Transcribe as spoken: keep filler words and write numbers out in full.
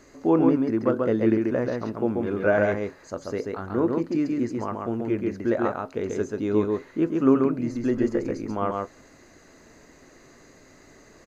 Smartphone में triple LED flash हमको मिल रहा है। सबसे अनोखी चीज इस स्मार्टफोन की डिस्प्ले आप कह सकते हो, एक फ्लोटिंग डिस्प्ले जैसा स्मार्ट